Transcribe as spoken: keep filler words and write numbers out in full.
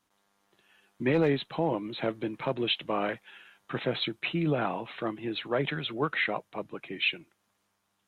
Mele's poems have been published by Professor P. Lal from his Writers' Workshop publication.